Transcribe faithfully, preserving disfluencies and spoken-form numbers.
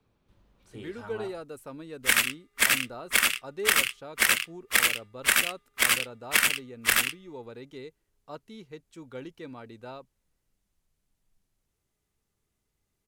ಬಿಡುಗಡೆಯಾದ ಸಮಯದಲ್ಲಿ ಅಂದಾಜ್ ಅದೇ ವರ್ಷ ಕಪೂರ್ ಅವರ ಬರ್ಸಾತ್ ಅದರ ದಾಖಲೆಯನ್ನು ಮುರಿಯುವವರೆಗೆ ಅತಿ ಹೆಚ್ಚು ಗಳಿಕೆ ಮಾಡಿದ